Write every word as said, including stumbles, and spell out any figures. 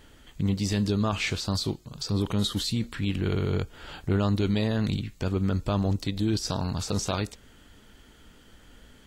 une dizaine de marches sans, sans aucun souci, puis le, le lendemain, ils ne peuvent même pas monter deux sans, sans s'arrêter.